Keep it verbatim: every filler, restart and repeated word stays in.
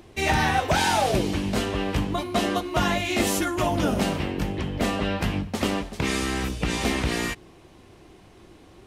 Yeah, whoa! My Sharona.